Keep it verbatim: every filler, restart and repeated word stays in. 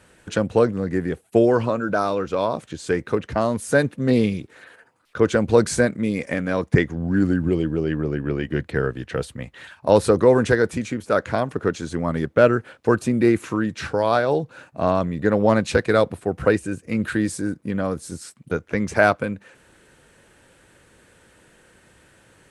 Unplugged, and they'll give you four hundred dollars off. Just say Coach Collins sent me. Coach Unplugged sent me, and they'll take really, really, really, really, really good care of you. Trust me. Also, go over and check out teach hoops dot com for coaches who want to get better. fourteen day free trial. Um, you're going to want to check it out before prices increases. You know, it's just that things happen.